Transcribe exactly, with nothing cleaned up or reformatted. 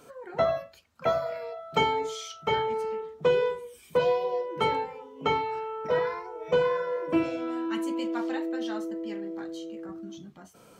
А теперь поправь, пожалуйста, первые пальчики, как нужно поставить.